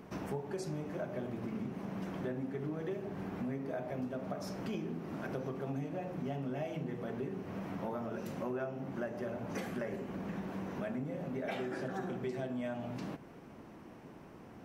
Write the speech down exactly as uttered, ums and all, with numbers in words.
fokus mereka akan lebih tinggi. Dan yang kedua dia, mereka akan mendapat skill ataupun kemahiran yang lain daripada orang orang belajar lain. Maknanya dia ada satu kelebihan yang